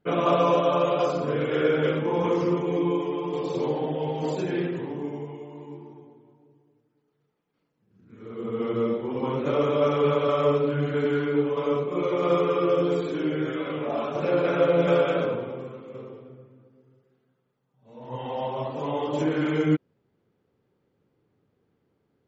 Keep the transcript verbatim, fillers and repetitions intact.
Grâce et beaux jours sont si courts. Le bonheur dure peu sur la terre. Entends-tu